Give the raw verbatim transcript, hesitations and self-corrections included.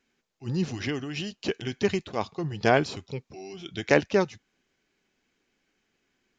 Au niveau géologique, le territoire communal se compose de calcaire du